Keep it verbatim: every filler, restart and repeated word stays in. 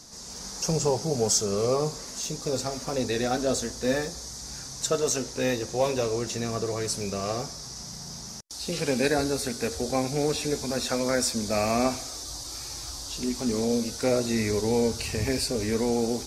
청소 후 모습. 싱크대 상판이 내려앉았을 때, 쳐졌을 때 이제 보강 작업을 진행하도록 하겠습니다. 싱크대 내려앉았을 때 보강 후 실리콘 다시 작업하겠습니다. 실리콘 여기까지 요렇게 해서 요렇게